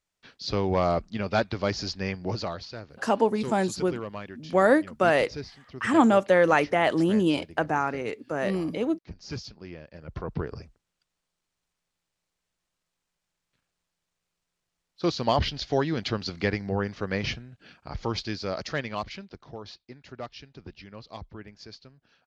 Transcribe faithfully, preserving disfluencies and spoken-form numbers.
So, uh, you know, that device's name was R seven. A couple refunds so, so would reminder to, work, you know, but I don't know if they're like that lenient about it, but mm. it would consistently and appropriately. So some options for you in terms of getting more information. Uh, first is a, a training option, the course Introduction to the Junos Operating System,